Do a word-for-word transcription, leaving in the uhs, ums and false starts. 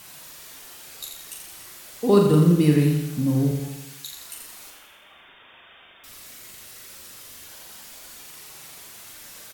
ọdọ mmiri na okwu.